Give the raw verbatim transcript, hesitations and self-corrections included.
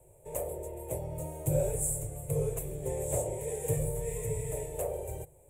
بس كل شيء فيه